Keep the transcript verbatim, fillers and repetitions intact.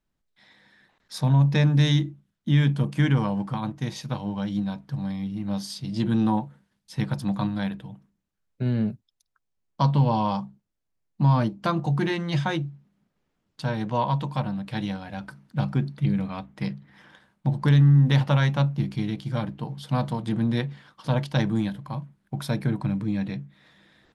その点で言うと、給料は僕は安定してた方がいいなって思いますし、自分の生活も考えると。うん。あとは、まあ一旦国連に入っちゃえば、後からのキャリアが楽、楽っていうのがあって、まあ国連で働いたっていう経歴があると、その後自分で働きたい分野とか、国際協力の分野で